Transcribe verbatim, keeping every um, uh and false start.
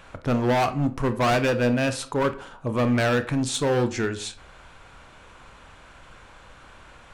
Captain Lawton provided an escort of American soldiers.